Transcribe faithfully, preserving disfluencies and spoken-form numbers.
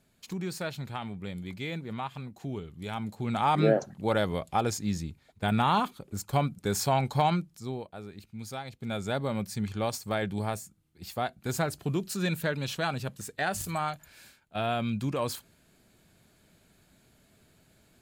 Studio-Session, kein Problem. Wir gehen, wir machen, cool. Wir haben einen coolen Abend, yeah. whatever, alles easy. Danach, es kommt, der Song kommt, so, also ich muss sagen, ich bin da selber immer ziemlich lost, weil du hast, ich war, das als Produkt zu sehen, fällt mir schwer. Und ich habe das erste Mal ähm, Dude aus